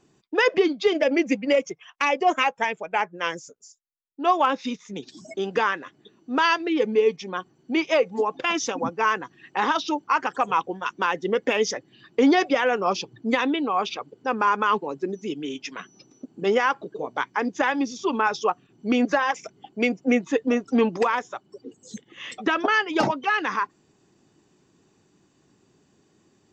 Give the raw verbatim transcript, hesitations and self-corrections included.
Maybe in the mid-binate, I don't have time for that nonsense. No one fits me in Ghana. Mammy, a major, me age more pension wa Ghana. A house so I can come out with my Jimmy pension. In your Biala Nosham, Yami Nosham, the mamma was the major. The Yakuba, and time is so much means us, means means means Mimbuasa. The man, your Ghana.